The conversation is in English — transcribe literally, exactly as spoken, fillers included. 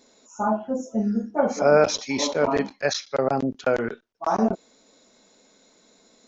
First he studied Esperanto.